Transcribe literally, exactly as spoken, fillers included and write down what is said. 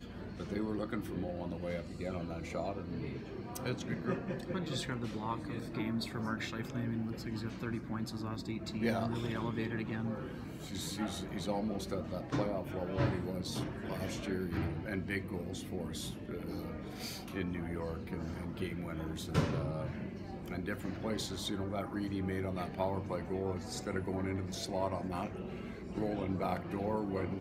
But they were looking for Mo on the way up again on that shot, and it's a good group. I would describe the block of games for Mark Scheifele. I mean, it looks like he's got thirty points his last eighteen. Yeah. Really elevated again. He's, he's, he's almost at that playoff level that he was last year, you know, and big goals for us uh, in New York and, and game winners and, uh, and different places. You know, that read he made on that power play goal, instead of going into the slot on that rolling back door when